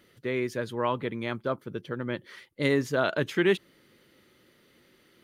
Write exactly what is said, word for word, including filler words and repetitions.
days as we're all getting amped up for the tournament is uh, a tradition